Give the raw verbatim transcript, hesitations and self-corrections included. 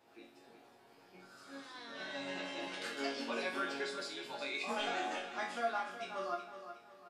Whatever, it's Christmas Eve, okay? I'm sure a lot of people on